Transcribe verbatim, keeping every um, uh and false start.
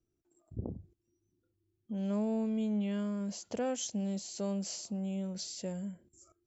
но у меня страшный сон снился